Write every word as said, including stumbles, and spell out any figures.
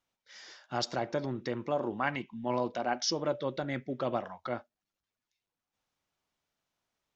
Es tracta d'un temple romànic, molt alterat sobretot en època barroca.